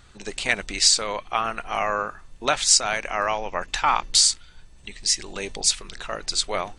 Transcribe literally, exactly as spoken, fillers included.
the canopy. So on our left side are all of our tops. You can see the labels from the cards as well.